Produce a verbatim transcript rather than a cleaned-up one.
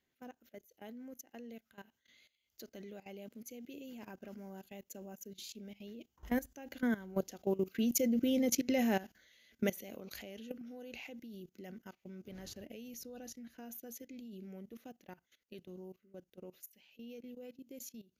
رأفت المتعلقة تطل على متابعيها عبر مواقع التواصل الاجتماعي انستغرام وتقول في تدوينة لها: مساء الخير جمهوري الحبيب، لم أقم بنشر أي صورة خاصة لي منذ فترة لظروف والظروف الصحية لوالدتي،